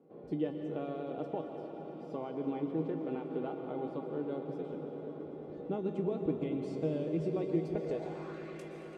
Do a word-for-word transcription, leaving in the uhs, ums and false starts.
to get uh, a spot. So I did my internship, and after that I was offered a position. Now that you work with games, uh, is it like you expected?